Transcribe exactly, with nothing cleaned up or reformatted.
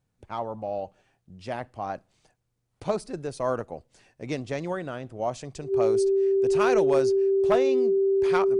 Powerball jackpot, posted this article. Again, January ninth, Washington Post. The title was Playing Pow-